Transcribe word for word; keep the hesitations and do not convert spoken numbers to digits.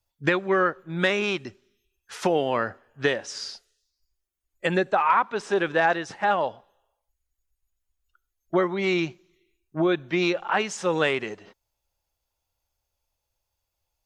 that we're made for this. And that the opposite of that is hell, where we would be isolated